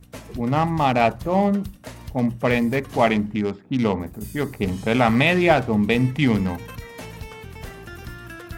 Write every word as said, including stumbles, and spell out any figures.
Una maratón comprende cuarenta y dos kilómetros, ¿sí o qué? Entonces la media son veintiuno.